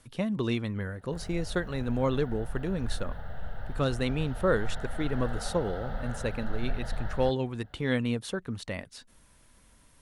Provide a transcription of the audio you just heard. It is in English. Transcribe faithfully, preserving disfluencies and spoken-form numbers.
If you can believe in miracles, he is certainly the more liberal for doing so, because they mean first the freedom of the soul, and secondly its control over the tyranny of circumstance.